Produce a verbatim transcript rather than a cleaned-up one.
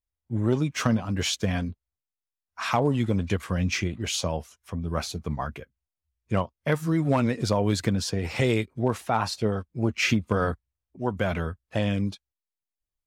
really trying to understand, how are you going to differentiate yourself from the rest of the market? You know, everyone is always going to say, hey, we're faster, we're cheaper, we're better. And